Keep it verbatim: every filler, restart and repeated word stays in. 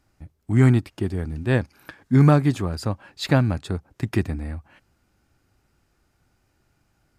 우연히 듣게 되었는데 음악이 좋아서 시간 맞춰 듣게 되네요.